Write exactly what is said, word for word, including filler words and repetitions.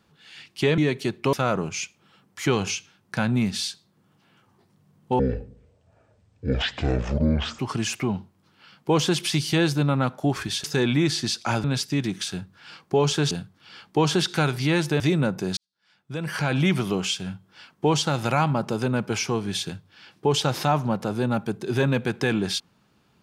Και έμπια και το θάρρος. Ποιος? Κανείς. Ο, ο Σταυρός του Χριστού. Πόσες ψυχές δεν ανακούφισε, θελήσεις δεν στήριξε, πόσες, πόσες καρδιές δεν δύνατες, δεν χαλίβδωσε, πόσα δράματα δεν απεσόβησε, πόσα θαύματα δεν, απε, δεν επετέλεσε.